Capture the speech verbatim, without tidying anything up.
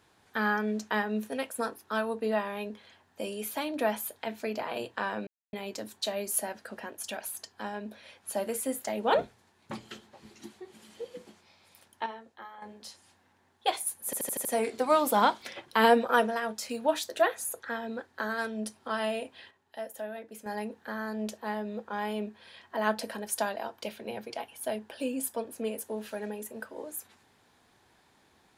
and um, for the next month I will be wearing the same dress every day um, in aid of Joe's Cervical Cancer Trust. Um, so this is day one, um, and yes, so, so, so the rules are um, I'm allowed to wash the dress um, and I Uh, so I won't be smelling, and um, I'm allowed to kind of style it up differently every day. So please sponsor me, it's all for an amazing cause.